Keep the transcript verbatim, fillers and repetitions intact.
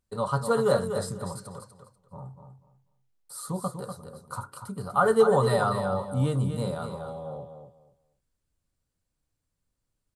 のはち割ぐらい出してると思うんですけど、すごかったですね。画期的です。あれでもうね、あの、家にね、あの、